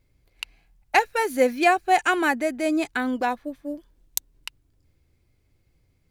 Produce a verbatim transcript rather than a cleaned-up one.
Eƒe zevia ƒe amadede nye aŋgba ƒuƒu.